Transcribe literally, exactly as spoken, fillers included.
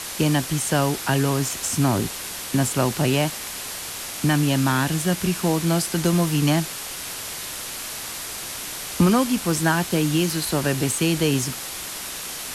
je napisal Alojz Snoj. Naslov pa je: Nam je mar za prihodnost domovine? Mnogi poznate Jezusove besede iz